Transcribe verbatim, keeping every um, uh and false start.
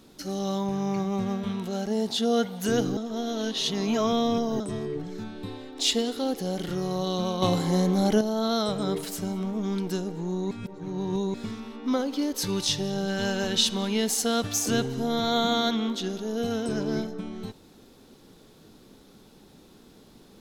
تا اونور جاده آشیان چقدر راه نرفته مونده بود، مگه تو چشمای سبز پنجره